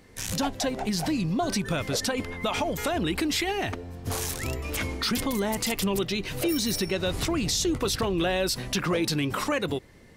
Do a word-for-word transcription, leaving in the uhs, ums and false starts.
Duct tape is the multi-purpose tape the whole family can share. Triple layer technology fuses together three super strong layers to create an incredible